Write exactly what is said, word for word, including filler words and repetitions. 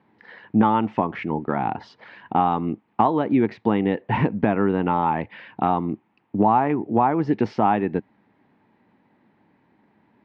non-functional grass. Um, I'll let you explain it better than I. Um, why, why was it decided that